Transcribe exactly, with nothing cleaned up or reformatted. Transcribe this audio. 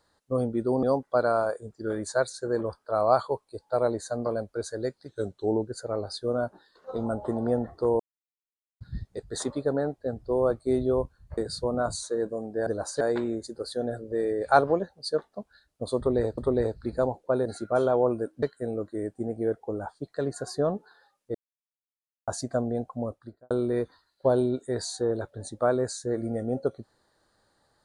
nos invitó a una reunión para interiorizarse de los trabajos que está realizando la empresa eléctrica en todo lo que se relaciona el mantenimiento, específicamente en todo aquello de zonas eh, donde hay situaciones de árboles, ¿no es cierto? Nosotros les, nosotros les explicamos cuál es la principal labor del D E C en lo que tiene que ver con la fiscalización, eh, así también como explicarle cuáles son eh, los principales eh, lineamientos que